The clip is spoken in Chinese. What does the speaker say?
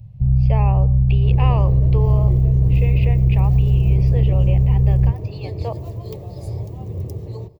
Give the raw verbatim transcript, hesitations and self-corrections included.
小迪奥多深深着迷于四手联弹的钢琴演奏。